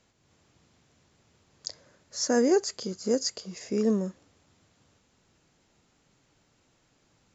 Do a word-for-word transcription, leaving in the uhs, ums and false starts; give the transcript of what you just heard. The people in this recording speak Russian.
советские детские фильмы